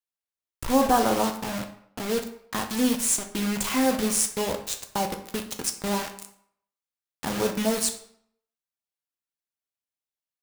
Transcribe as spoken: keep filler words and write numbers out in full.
Poor Bellerophon would at least have been terribly scorched by the creature's breath, and would most